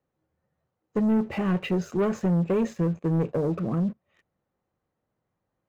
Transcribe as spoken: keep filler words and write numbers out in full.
The new patch is less invasive than the old one.